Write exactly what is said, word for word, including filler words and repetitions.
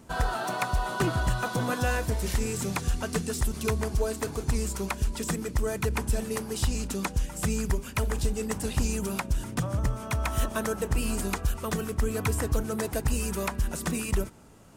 I put my life into diesel. I did the studio, my boys they go disco. Just in me bread, they be telling me shit. Zero, and we changing it to hero. I know the bees up, my only prayer be second to make a give up. I speed up.